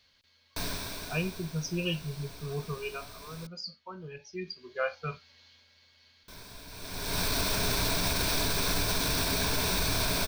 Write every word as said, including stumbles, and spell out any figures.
Eigentlich interessiere ich mich nicht für Motorräder, aber meine beste Freundin erzählt so begeistert.